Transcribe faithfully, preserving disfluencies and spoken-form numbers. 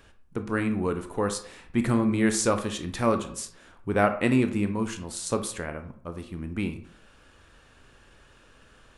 The brain would, of course, become a mere selfish intelligence, without any of the emotional substratum of a human being.